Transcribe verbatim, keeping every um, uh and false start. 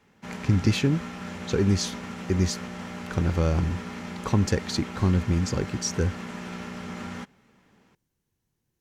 condition. So in this in this kind of um, context, it kind of means like it's the